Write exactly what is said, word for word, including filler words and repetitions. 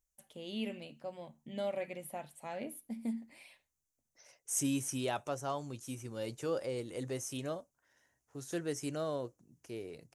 que irme, como no regresar, ¿sabes? Sí, sí, ha pasado muchísimo. De hecho, el, el vecino, justo el vecino que,